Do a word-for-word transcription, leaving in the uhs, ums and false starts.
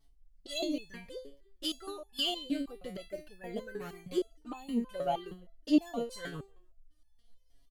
ఏం లేదండి, ఇగో ఈ ఇయ్యు కొట్టు దగ్గరికి వెళ్ళమన్నారండి మా ఇంట్లో వాళ్ళు. ఇలా వచ్చాను.